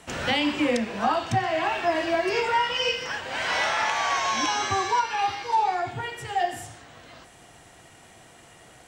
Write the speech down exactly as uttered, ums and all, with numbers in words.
Thank you. Okay, I'm ready. Are you ready? Number one oh four, Princess